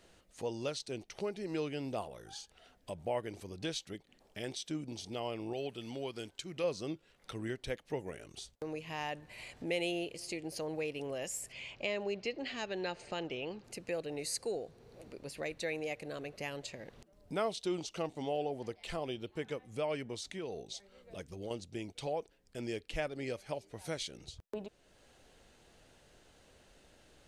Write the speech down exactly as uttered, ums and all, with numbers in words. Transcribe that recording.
for less than twenty million dollars, a bargain for the district and students now enrolled in more than two dozen career tech programs. We had many students on waiting lists, and we didn't have enough funding to build a new school. It was right during the economic downturn. Now students come from all over the county to pick up valuable skills, like the ones being taught in the Academy of Health Professions.